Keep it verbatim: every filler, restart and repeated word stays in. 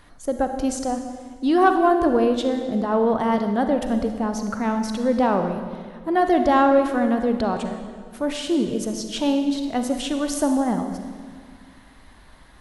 said Baptista. "You have won the wager, and I will add another twenty thousand crowns to her dowry, another dowry for another daughter, for she is as changed as if she were someone else."